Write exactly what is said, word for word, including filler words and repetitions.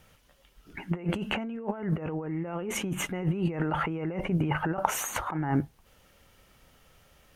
Dagi kan yuɣal-d ar wallaɣ-is yettnadi gar lexyalat i d-yexleq s ssexmam.